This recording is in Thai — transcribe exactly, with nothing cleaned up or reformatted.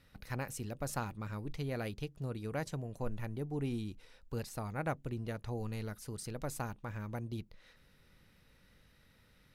คณะศิลปศาสตร์มหาวิทยาลัยเทคโนโลยีราชมงคลธัญบุรีเปิดสอนระดับปริญญาโทในหลักสูตรศิลปศาสตร์มหาบัณฑิต